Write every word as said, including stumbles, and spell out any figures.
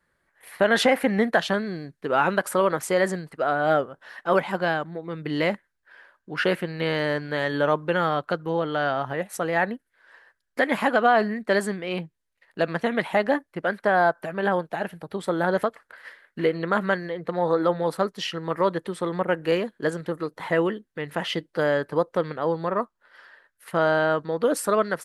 فانا شايف ان انت عشان تبقى عندك صلابة نفسية لازم تبقى اول حاجة مؤمن بالله، وشايف ان ان اللي ربنا كاتبه هو اللي هيحصل يعني. تاني حاجة بقى ان انت لازم ايه، لما تعمل حاجة تبقى انت بتعملها وانت عارف انت توصل لهدفك. لان مهما إن انت مو- لو ما وصلتش المرة دي توصل المرة الجاية، لازم تفضل تحاول، ما ينفعش ت- تبطل من اول مرة. فموضوع الصلابة النفسية